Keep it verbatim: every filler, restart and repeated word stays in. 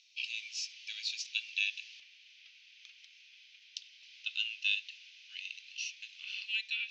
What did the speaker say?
and there was just undead. The undead range. Oh my gosh,